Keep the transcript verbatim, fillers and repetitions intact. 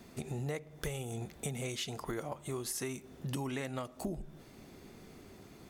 Neck pain in Haitian Creole, you say douleur nan cou.